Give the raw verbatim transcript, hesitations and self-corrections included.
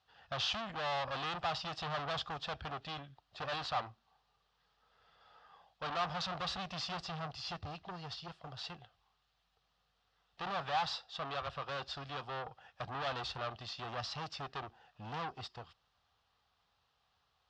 er syg, og, og lægen bare siger til ham, værsgo, tag Panodil til alle sammen. Og Imam Hassan Basri, de siger til ham, de siger, det er ikke noget, jeg siger fra mig selv. Den her vers, som jeg refererede tidligere, hvor at Nuh alayhi salam, de siger, jeg sagde til dem, lav istighfar.